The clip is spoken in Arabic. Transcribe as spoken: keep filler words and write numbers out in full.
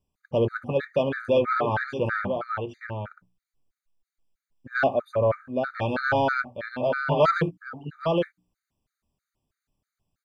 طب الامتحان ده بتعمل ازاي بقى؟ معلش بقى معلش لا بصراحة لا، يعني انا انا غالب غالب